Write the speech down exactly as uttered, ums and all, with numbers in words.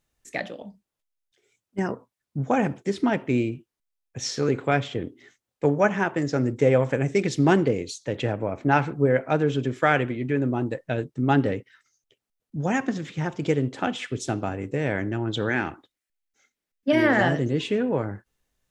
schedule. Now, what this might be a silly question, but what happens on the day off? And I think it's Mondays that you have off, not where others will do Friday, but you're doing the Monday. Uh, the Monday. What happens if you have to get in touch with somebody there and no one's around? Yeah, is that an issue or?